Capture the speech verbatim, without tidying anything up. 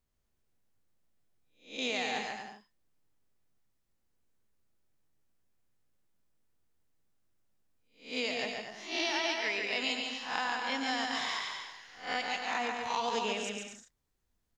Yeah. Yeah. Yeah, I agree. I mean, uh, in the, like, I, I have all the games